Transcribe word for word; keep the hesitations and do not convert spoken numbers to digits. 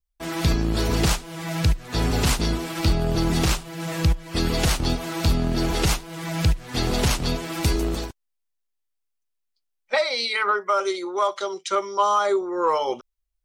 Hey everybody, welcome to my world.